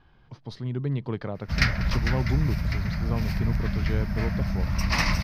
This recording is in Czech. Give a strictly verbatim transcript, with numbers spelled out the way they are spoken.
v poslední době několikrát, tak jsem potřeboval bundu, protože jsem si vzal mikinu, protože bylo teplo.